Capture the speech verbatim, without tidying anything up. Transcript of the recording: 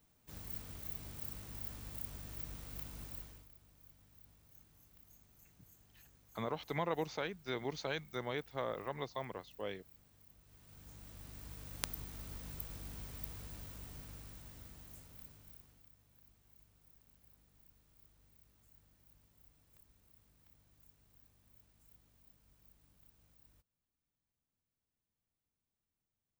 انا رحت مره بورسعيد. بورسعيد ميتها الرمله سمرة شويه.